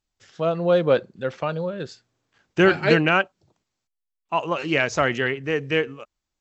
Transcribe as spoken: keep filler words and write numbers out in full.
fun way, but they're finding ways. They're I, they're I, not. Oh, yeah, sorry, Jerry. They're, they're